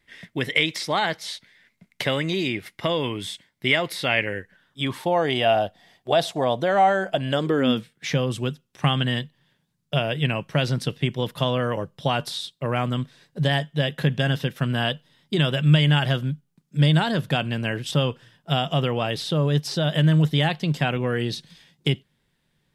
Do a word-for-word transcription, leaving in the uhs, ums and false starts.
with eight slots, Killing Eve, Pose, The Outsider, Euphoria, Westworld. There are a number of shows with prominent, uh, you know, presence of people of color or plots around them that that could benefit from that. You know, that may not have may not have gotten in there. So uh, otherwise, so it's uh, and then with the acting categories, it